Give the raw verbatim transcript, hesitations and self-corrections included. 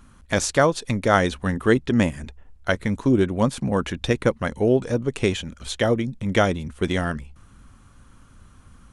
As scouts and guides were in great demand, I concluded once more to take up my old avocation of scouting and guiding for the Army.